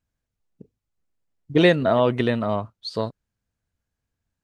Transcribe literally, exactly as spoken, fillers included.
جلين اه جلين اه صح.